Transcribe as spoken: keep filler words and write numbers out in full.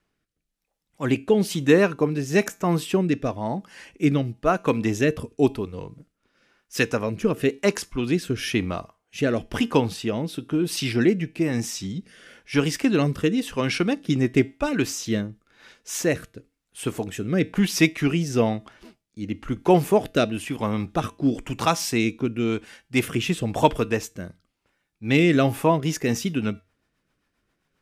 On les considère comme des extensions des parents et non pas comme des êtres autonomes. Cette aventure a fait exploser ce schéma. J'ai alors pris conscience que si je l'éduquais ainsi, je risquais de l'entraîner sur un chemin qui n'était pas le sien. Certes, ce fonctionnement est plus sécurisant. Il est plus confortable de suivre un parcours tout tracé que de défricher son propre destin. Mais l'enfant risque ainsi de ne